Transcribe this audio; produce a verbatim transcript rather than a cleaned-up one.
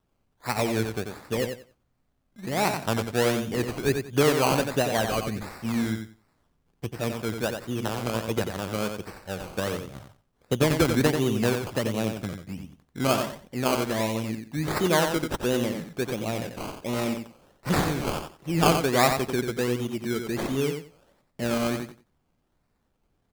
How is it fit? Yeah, I'm employing, it's, it's no ironic that like I can use potentials that, you know, I don't know, again, I don't know if it's all very, but don't go, we don't really know what setting length is going to be. Right, not at all, and we've seen all sorts of experiments with different lengths, and he has the roster capability to do it this year, and